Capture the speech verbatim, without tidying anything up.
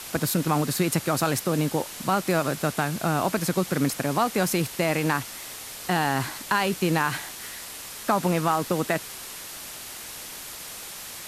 opetussuunnitelman muutos itsekin osallistuin niin kuin valtio, tota, opetus- ja kulttuuriministeriön valtiosihteerinä, ää, äitinä, kaupunginvaltuutettu.